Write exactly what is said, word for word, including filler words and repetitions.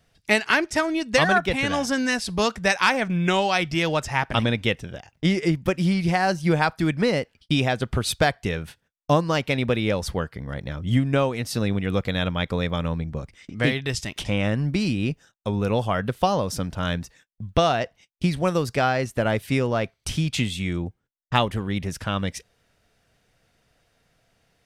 And I'm telling you, there are panels in this book that I have no idea what's happening. I'm going to get to that. He, but he has, you have to admit, he has a perspective unlike anybody else working right now. You know instantly when you're looking at a Michael Avon Oeming book. Very it distinct. Can be a little hard to follow sometimes, but he's one of those guys that I feel like teaches you how to read his comics.